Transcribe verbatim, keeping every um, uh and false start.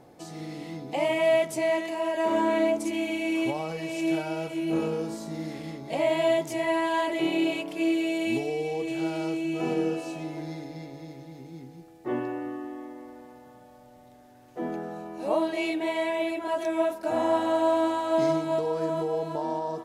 Et cariti, Christ have mercy. Et arici, Lord have mercy. Holy Mary, Mother of God,